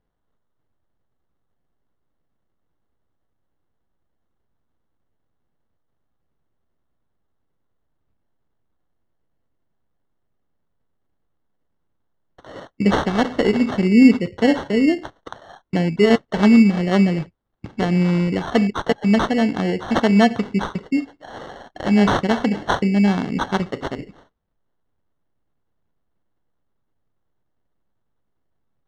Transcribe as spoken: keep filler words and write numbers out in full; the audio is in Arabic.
بس عارفة ايه اللي مخليني متوترة شوية؟ موضوع التعامل مع العملا، يعني لو حد اشتكى مثلا أو اشتكى الموقف يشتكيه، أنا الصراحة باحس إن أنا مش عارفة أتصرف.